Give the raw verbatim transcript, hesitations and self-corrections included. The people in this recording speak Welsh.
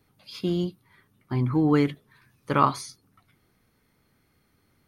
Hi, mae'n hwyr, dros.